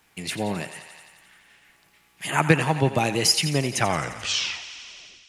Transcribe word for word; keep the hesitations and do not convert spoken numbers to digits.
won't it? Man, I've been humbled by this too many times.